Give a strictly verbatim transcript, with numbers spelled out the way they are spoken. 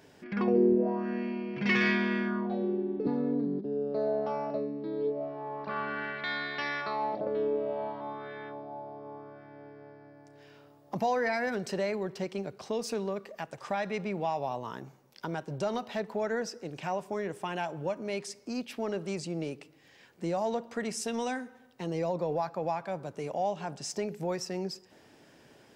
I'm Paul Riario, and today we're taking a closer look at the Crybaby Wawa line. I'm at the Dunlop headquarters in California to find out what makes each one of these unique. They all look pretty similar, and they all go waka waka, but they all have distinct voicings.